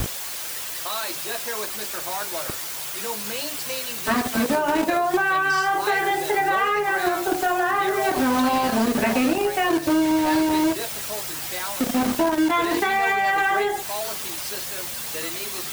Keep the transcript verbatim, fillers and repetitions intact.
Hi, Jeff here with Mister Hardwater. You know, maintaining difficult and challenging. But as you know, we have a great quality system that enables